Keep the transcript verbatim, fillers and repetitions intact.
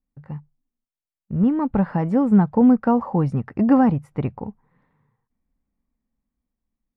Мимо проходил знакомый колхозник и говорит старику: